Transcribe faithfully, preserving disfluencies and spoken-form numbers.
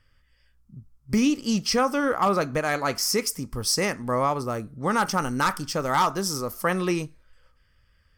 beat each other. I was like, bet I like sixty percent, bro. I was like, we're not trying to knock each other out. This is a friendly